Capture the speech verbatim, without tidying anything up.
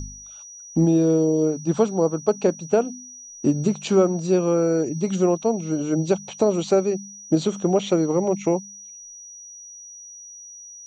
Mais euh, des fois, je me rappelle pas de Capital. Et dès que tu vas me dire, euh, et dès que je vais l'entendre, je, vais je vais me dire, putain, je savais. Mais sauf que moi, je savais vraiment, tu vois.